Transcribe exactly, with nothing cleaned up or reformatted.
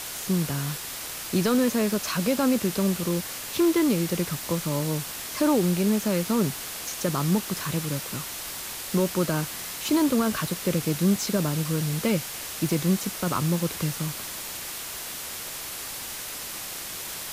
있습니다. 이전 회사에서 자괴감이 들 정도로 힘든 일들을 겪어서 새로 옮긴 회사에선 진짜 맘먹고 잘해보려고요. 무엇보다 쉬는 동안 가족들에게 눈치가 많이 보였는데 이제 눈칫밥 안 먹어도 돼서